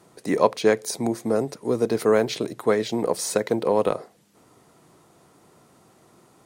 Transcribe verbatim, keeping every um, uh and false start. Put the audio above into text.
the object's movement with a differential equation of second order.